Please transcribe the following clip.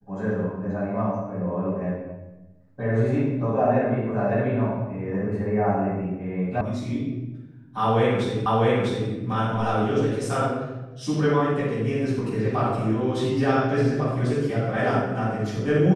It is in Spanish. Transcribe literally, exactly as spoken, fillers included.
pues eso, desanimados, pero es lo que hay. Pero sí, sí, toca derbi, o sea, derbi no, eh, derbi sería Atleti. Eh, claro, Sí, sí. Ah, bueno, sí, ah, bueno, sí, ma- maravilloso. Hay que estar supremamente pendientes porque ese partido, sí, ya, pues ese partido es el que atrae la, la atención del mundo.